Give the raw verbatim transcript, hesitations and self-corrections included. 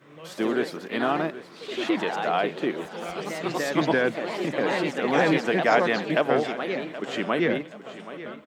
stewardess was in on it, she just died too. She's dead. She's dead. Unless she's a goddamn devil, which she might be.